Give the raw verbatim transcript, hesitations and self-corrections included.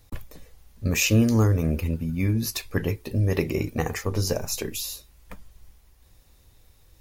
Machine learning can be used to predict and mitigate natural disasters.